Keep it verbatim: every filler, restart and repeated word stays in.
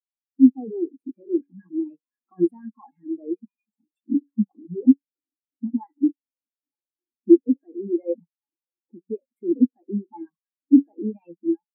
Không thay đổi chỉ thay đổi cái hàm này, còn ra khỏi hàm đấy thì không có nghĩa. Các bạn thì x và y đây thực hiện trừ x và y vào, x và y này thì nó